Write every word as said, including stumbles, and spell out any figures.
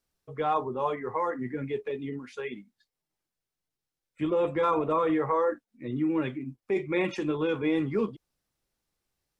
God with all your heart, you're going to get that new Mercedes. If you love God with all your heart and you want a big mansion to live in, you'll get